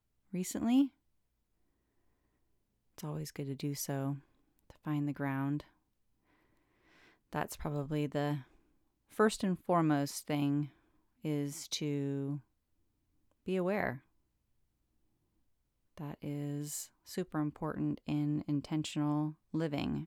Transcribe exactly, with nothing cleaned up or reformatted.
recently. It's always good to do so, to find the ground. That's probably the first and foremost thing, is to be aware. That is super important in intentional living.